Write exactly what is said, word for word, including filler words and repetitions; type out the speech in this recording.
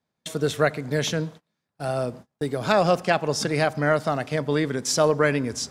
for this recognition. Uh, the Ohio Health Capital City Half Marathon, I can't believe it, it's celebrating its